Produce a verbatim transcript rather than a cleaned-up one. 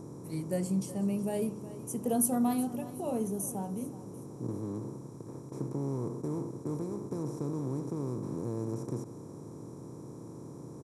vida a gente também vai se transformar em outra coisa, sabe? Uhum. Tipo, eu, eu venho pensando muito é, nessa questão